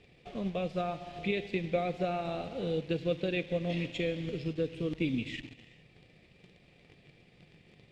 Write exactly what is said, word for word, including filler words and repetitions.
în baza pieței, în baza dezvoltării economice în județul Timiș.